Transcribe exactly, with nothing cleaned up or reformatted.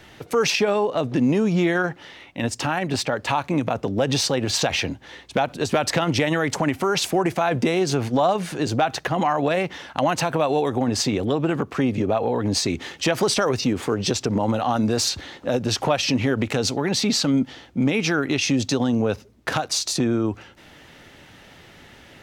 The first show of the new year, and it's time to start talking about the legislative session. It's about, it's about to come January twenty-first. forty-five days of love is about to come our way. I want to talk about what we're going to see, a little bit of a preview about what we're going to see. Jeff, let's start with you for just a moment on this, uh, this question here, because we're going to see some major issues dealing with cuts to